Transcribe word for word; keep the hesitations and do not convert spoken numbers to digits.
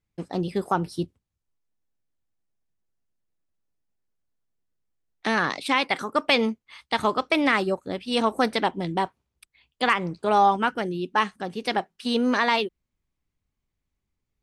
อันนี้คือความคิดอ่าใช่แต่เขาก็เป็นแต่เขาก็เป็นนายกนะพี่เขาควรจะแบบเหมือนแบบกลั่นกรองมากกว่านี้ป่ะก่อนที่จะแบบพิมพ์อะไร